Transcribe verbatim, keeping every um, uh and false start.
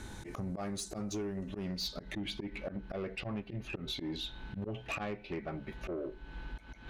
It combines Tangerine Dream's acoustic and electronic influences more tightly than before.